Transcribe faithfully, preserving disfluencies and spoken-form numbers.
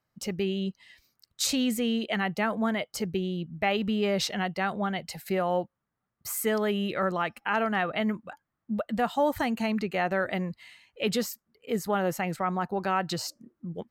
to be cheesy, and I don't want it to be babyish, and I don't want it to feel silly or like, I don't know. And the whole thing came together, and it just is one of those things where I'm like, well, God, just